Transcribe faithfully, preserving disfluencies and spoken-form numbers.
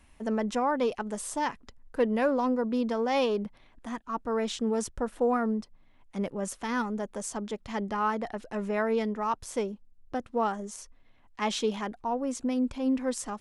the majority of the sect could no longer be delayed, that operation was performed, and it was found that the subject had died of ovarian dropsy, but was, as she had always maintained herself